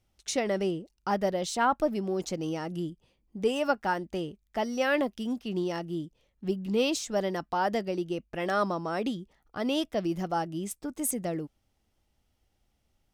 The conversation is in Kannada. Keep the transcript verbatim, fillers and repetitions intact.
ಕ್ಷಣವೇ ಅದರ ಶಾಪವಿಮೋಚನೆಯಾಗಿ ದೇವಕಾಂತೆ ಕಲ್ಯಾಣ ಕಿಂಕಿಣಿಯಾಗಿ ವಿಘ್ನೇಶ್ವರನ ಪಾದಗಳಿಗೆ ಪ್ರಣಾಮ ಮಾಡಿ ಅನೇಕ ವಿಧವಾಗಿ ಸ್ತುತಿಸಿದಳು